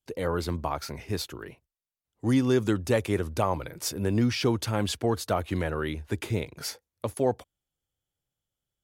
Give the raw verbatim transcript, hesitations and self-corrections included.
the eras in boxing history. Relive their decade of dominance in the new Showtime sports documentary, The Kings, a four-part